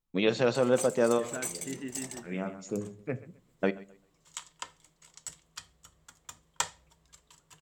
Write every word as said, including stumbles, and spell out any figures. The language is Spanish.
Yo solo, solo he pateado. Exacto, sí, sí, sí, sí. Había...